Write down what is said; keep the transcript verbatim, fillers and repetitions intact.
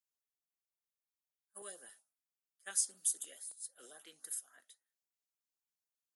However, Cassim suggests Aladdin to fight.